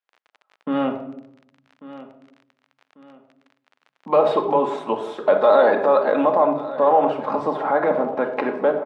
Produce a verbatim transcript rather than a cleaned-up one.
إمم، إمم، إمم. بس بُص، بُص، ط ط المطعم طالما مش متخصص في حاجة، فأنت الكريبات